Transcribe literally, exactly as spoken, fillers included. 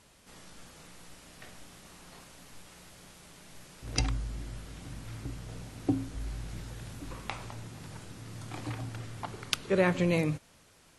Good afternoon.